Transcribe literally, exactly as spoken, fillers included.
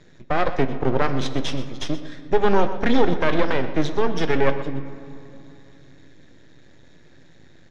parte di programmi specifici devono prioritariamente svolgere le attività